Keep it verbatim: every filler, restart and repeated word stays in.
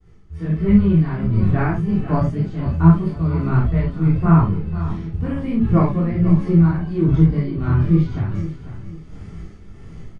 Crkveni je narodni praznik posvećen apostolima Petru i Pavlu, prvim propovednicima i učiteljima hrišćanstva.